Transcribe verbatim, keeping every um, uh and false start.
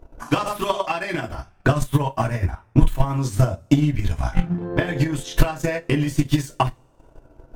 Gastro Arena'da. Gastro Arena. Mutfağınızda iyi biri var. Bergius Straße elli sekiz